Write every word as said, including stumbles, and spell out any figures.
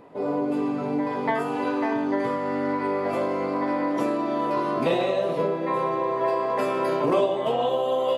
Never grow old.